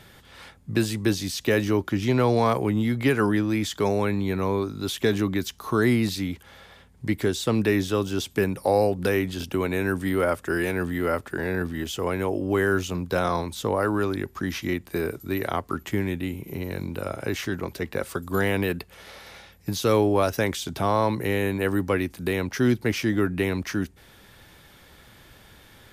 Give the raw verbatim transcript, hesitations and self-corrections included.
busy, busy schedule. Because you know what? When you get a release going, you know, the schedule gets crazy because some days they'll just spend all day just doing interview after interview after interview. So I know it wears them down. So I really appreciate the, the opportunity, and uh, I sure don't take that for granted. And so uh, thanks to Tom and everybody at The Damn Truth. Make sure you go to Damn Truth.